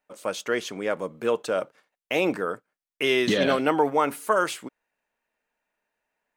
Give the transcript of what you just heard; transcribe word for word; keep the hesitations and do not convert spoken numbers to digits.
frustration. We have a built up anger is, yeah. you know, number one, first,